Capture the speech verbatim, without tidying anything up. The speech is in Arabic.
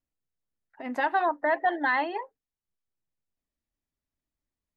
انت عارفة منطقة معايا.